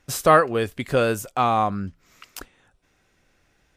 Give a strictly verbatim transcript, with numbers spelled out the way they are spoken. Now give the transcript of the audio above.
start with because um,